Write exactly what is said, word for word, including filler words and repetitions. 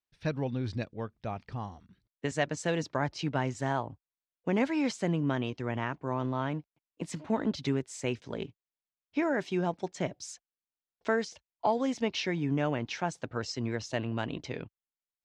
federal news network dot com. This episode is brought to you by Zelle. Whenever you're sending money through an app or online, it's important to do it safely. Here are a few helpful tips. First, always make sure you know and trust the person you are sending money to.